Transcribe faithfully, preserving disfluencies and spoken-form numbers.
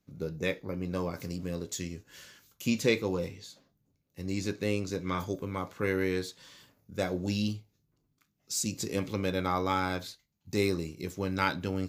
the deck, let me know. I can email it to you. Key takeaways. And these are things that my hope and my prayer is that we seek to implement in our lives daily. If we're not doing